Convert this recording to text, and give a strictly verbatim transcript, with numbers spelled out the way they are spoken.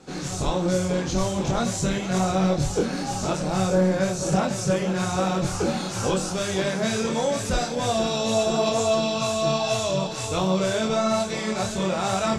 صاحب شوکت زینب مظهر عزت زینب اسوه حلم و تقوا دار بقینة العرب